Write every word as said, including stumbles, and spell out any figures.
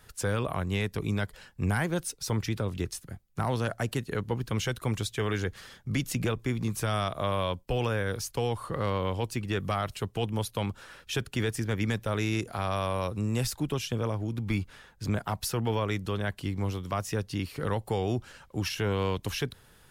chcel a nie je to inak. Najviac som čítal v detstve. Naozaj, aj keď popri tom všetkom, čo ste hovorili, že bicykel, pivnica, pole, stoch, hoci kde bar, čo pod mostom, všetky veci sme vymetali a neskutočne veľa hudby sme absorbovali do nejakých možno dvadsať rokov. Už to všetko